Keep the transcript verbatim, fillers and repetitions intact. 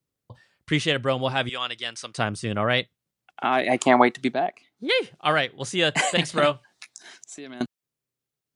Appreciate it, bro. And we'll have you on again sometime soon. All right. I, I can't wait to be back. Yay. All right. We'll see you. Thanks, bro. See you, man.